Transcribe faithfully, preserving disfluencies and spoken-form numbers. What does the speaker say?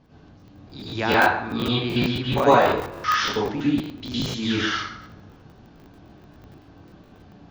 Я не перебиваю, что ты пиздишь.